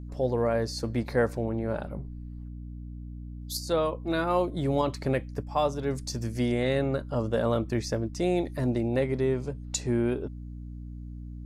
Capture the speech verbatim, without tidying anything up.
polarized, so be careful when you add them. So now you want to connect the positive to the V N of the L M three seventeen and the negative to